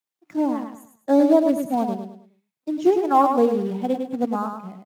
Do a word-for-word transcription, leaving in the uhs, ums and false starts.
Class, earlier this morning, injuring an old lady heading to the market.